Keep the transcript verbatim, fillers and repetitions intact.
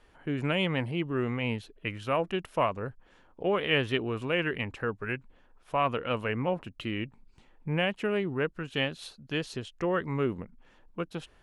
whose name in Hebrew means exalted father, or as it was later interpreted, father of a multitude, naturally represents this historic movement. But the